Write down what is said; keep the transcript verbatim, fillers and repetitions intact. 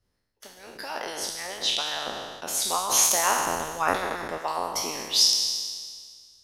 The Runka is managed by a, a small staff and a wide group of volunteers.